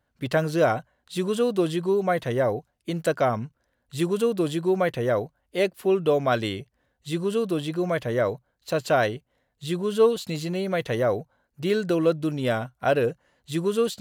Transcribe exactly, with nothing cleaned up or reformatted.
बिथांजोआ जिगुजौ द'जिगु माइथायाव इंतकाम, जिगुजौ द'जिगु माइथायाव एक फूल दो माली, जिगुजौ द'जिगु माइथायाव सचाई, जिगुजौ स्निजिनै माइथायाव दिल दौलत दुनिया आरो जिगुजौ